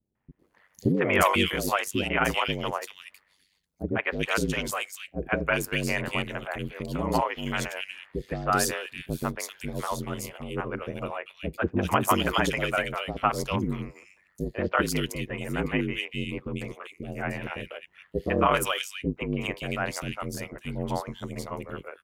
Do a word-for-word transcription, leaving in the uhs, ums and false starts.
To me, it always feels like A I wanting to, like, I guess, judge things, like, as best they can, like, in a vacuum. So I'm always trying to decide if something smells funny, you know, I literally feel like, it's my function, I think about it, I stop and go, hmm. And it starts getting me thinking that maybe me looping with A I and I, but it's always like thinking and deciding on something or just mulling something over, but